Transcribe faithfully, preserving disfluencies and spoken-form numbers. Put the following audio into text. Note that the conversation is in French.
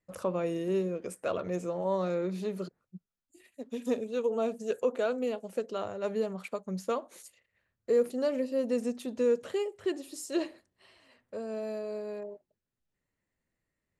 Travailler, rester à la maison, heu, vivre vivre ma vie au calme mais en fait la la vie elle marche pas comme ça et au final j'ai fait des études, heu, très, très difficiles. Heu